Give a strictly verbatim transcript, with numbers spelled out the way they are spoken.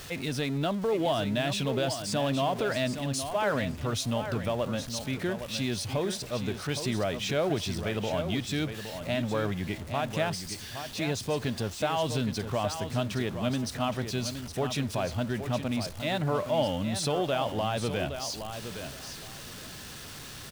is a number one national best-selling author and inspiring personal development speaker. She is host of The Christy Wright Show, which is available on YouTube and wherever you get your podcasts. She has spoken to thousands across the country at women's conferences, Fortune five hundred companies, and her own sold-out live events.